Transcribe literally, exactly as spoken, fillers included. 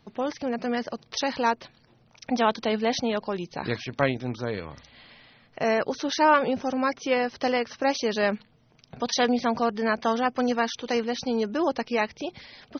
polskim, natomiast od trzech lat działa tutaj w Lesznie i okolicach. Jak się pani tym zajęła? Usłyszałam informację w Teleekspresie, że potrzebni są koordynatorzy, a ponieważ tutaj w Lesznie nie było takiej akcji,